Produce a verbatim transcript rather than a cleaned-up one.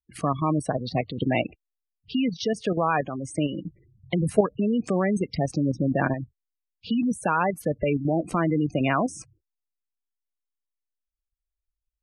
for a homicide detective to make. He has just arrived on the scene, and before any forensic testing has been done, he decides that they won't find anything else.